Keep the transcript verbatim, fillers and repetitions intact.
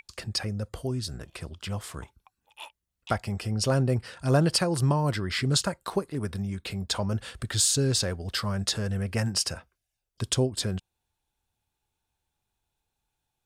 contained the poison that killed Joffrey. Back in King's Landing, Olenna tells Margaery she must act quickly with the new King Tommen because Cersei will try and turn him against her. The talk turns